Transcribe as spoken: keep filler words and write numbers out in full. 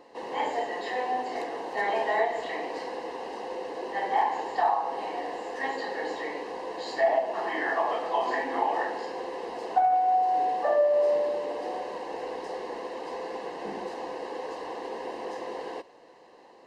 This is a train to thirty-third Street. The next stop is Christopher Street. Stand clear of the closing doors.